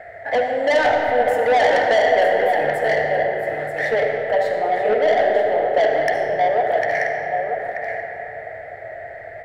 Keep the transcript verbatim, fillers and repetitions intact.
എല്ലാ ഫ്രൂട്ട്സിൻ്റെ പക്ഷേ കശുമാങ്ങയുടെ അതിൻ്റെ പുറത്താണ് ഉണ്ടാവുക.